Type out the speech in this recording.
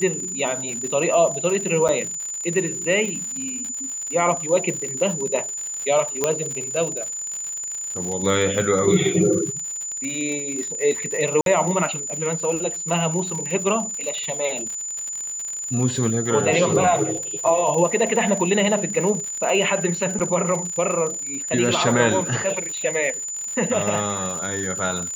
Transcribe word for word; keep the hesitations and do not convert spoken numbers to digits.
يعني بطريقه بطريقه الروايه قدر ازاي يعرف يواكب بين ده وده، يعرف يوازن بين ده وده. طب والله حلو قوي. دي الروايه عموما عشان قبل ما انسى اقول لك اسمها موسم الهجره الى الشمال. موسم الهجره الى الشمال بقى. اه هو كده كده احنا كلنا هنا في الجنوب، فاي حد مسافر بره بره الخليج العربي مسافر الشمال. اه ايوه فعلا